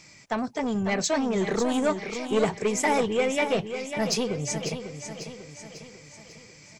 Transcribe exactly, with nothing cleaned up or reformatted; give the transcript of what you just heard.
Estamos tan inmersos en el ruido y las prisas del día a día que, no chicos, ni siquiera.